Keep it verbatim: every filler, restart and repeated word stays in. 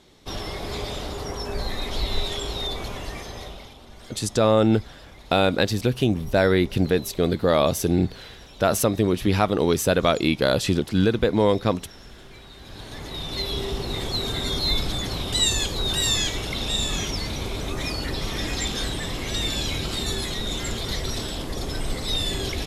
Which is done, um, and she's looking very convincing on the grass, and that's something which we haven't always said about Iga. She looked a little bit more uncomfortable.